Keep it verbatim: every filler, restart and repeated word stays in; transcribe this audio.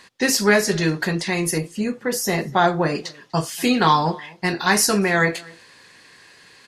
This residue contains a few percent by weight of phenol and isomeric